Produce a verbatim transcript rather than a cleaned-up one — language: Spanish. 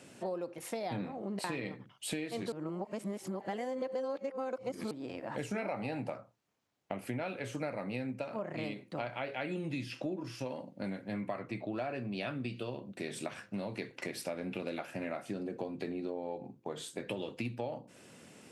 o lo que sea, ¿no? Un daño. Sí, sí, sí. Es una herramienta. Al final es una herramienta. Correcto. Y hay, hay un discurso en, en particular en mi ámbito, que es la, ¿no? que, que está dentro de la generación de contenido pues, de todo tipo,